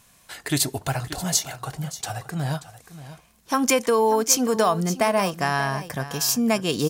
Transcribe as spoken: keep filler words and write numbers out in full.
그리고 지금 오빠랑 통화 중이었거든요. 전화 끊어요. 형제도 친구도 없는 딸아이가 그렇게 신나게